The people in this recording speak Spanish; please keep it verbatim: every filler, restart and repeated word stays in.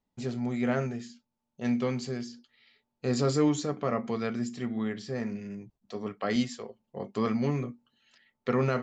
muy grandes. Entonces, esa se usa para poder distribuirse en todo el país o, o todo el mundo. Pero una